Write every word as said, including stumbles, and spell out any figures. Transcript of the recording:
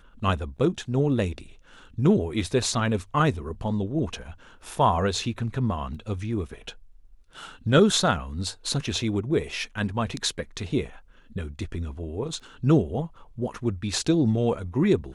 neither boat nor lady, nor is there sign of either upon the water, far as he can command a view of it. No sounds such as he would wish and might expect to hear, no dipping of oars, nor, what would be still more agreeable